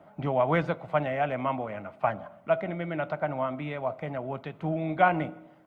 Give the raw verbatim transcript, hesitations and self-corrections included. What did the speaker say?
ndio waweze kufanya yale mambo yanafanya. Lakini mimi nataka niwaambie Wakenya wote tuungane